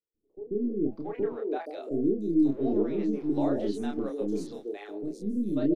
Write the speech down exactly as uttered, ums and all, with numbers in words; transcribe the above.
According to Rebecca, the wolverine is the largest member of the weasel family, but